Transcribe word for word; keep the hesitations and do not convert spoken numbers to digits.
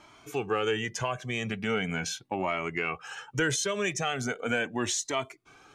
Brother, you talked me into doing this a while ago. There's so many times that, that we're stuck